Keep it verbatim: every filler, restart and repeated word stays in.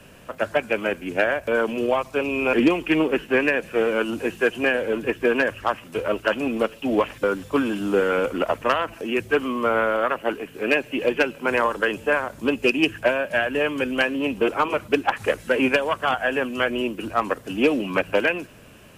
تقدم بها مواطن يمكن استئناف الاستثناء الاستئناف حسب القانون مفتوح لكل الأطراف. يتم رفع الاستئناف في أجل ثمانية وأربعين ساعة من تاريخ إعلام المعنيين بالأمر بالأحكام. فإذا وقع إعلام المعنيين بالأمر اليوم مثلا